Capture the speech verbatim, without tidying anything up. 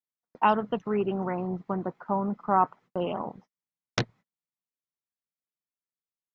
out of the breeding range when the cone crop fails.